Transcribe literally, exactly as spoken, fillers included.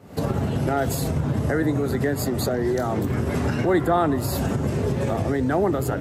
No, it's everything goes against him. So he, um, what he done is, uh, I mean, no one does that.